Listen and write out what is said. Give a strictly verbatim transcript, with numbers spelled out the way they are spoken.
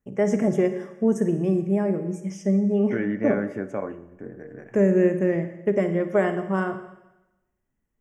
但是感觉屋子里面一定要有一些声音。对，一定要有一些噪音。对对对。对对对，就感觉不然的话，